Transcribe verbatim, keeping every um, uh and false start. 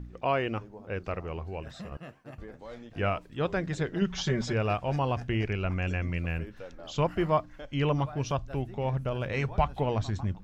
Aina, ei tarvi olla huolissaan. Ja jotenkin se yksin siellä omalla piirillä meneminen, sopiva ilma kun sattuu kohdalle, ei ole pakko olla siis niin